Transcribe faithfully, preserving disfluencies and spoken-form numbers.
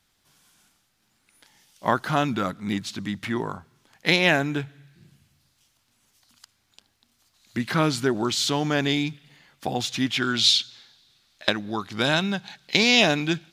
Our conduct needs to be pure. And because there were so many false teachers at work then, and